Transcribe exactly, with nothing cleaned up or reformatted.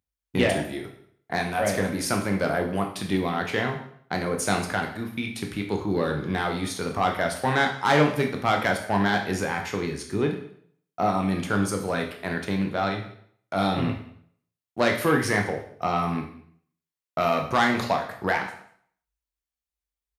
Yeah. interview, and that's Right. gonna be something that I want to do on our channel. I know it sounds kinda goofy to people who are now used to the podcast format. I don't think the podcast format is actually as good, um, in terms of, like, entertainment value. Um, Mhm. like, for example, um, uh, Brian Clark, Rap.